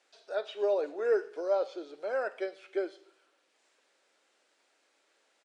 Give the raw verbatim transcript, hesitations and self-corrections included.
That's really weird for us as Americans, because